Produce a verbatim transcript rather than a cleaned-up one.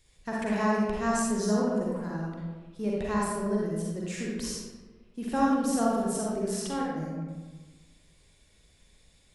After having passed the zone of the crowd, he had passed the limits of the troops. He found himself in something startling.